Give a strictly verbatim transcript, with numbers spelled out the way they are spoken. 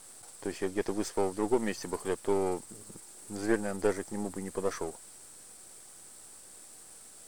То есть я где-то высыпал в другом месте бы хлеб, то зверь, наверное, даже к нему бы не подошел.